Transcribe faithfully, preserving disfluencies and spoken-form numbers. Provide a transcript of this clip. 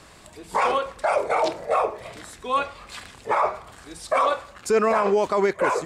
It's good. It's good. It's good. Turn around and walk away, Chris.